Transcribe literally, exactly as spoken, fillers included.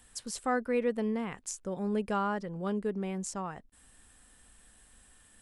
This was far greater than gnats, though only God and one good man saw it.